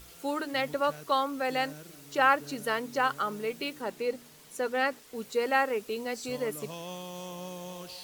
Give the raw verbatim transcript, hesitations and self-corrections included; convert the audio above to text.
food network com वेल्यान चार चीजांच्या आमलेटी खातीर सगळ्यांत ऊंचेल्या रेटींगाची रेसिपी